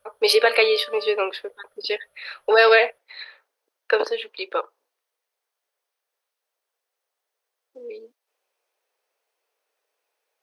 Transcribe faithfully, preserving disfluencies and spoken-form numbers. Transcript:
Mais j'ai pas le cahier sur mes yeux, donc je peux pas te dire. Ouais, ouais. Comme ça, j'oublie pas. Oui.